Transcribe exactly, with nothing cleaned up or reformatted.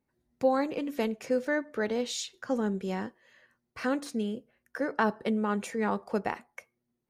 Born in Vancouver, British Columbia, Pountney grew up in Montreal, Quebec.